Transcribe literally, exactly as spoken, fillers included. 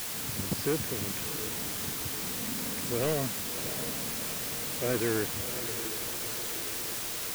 Pacific. Well, either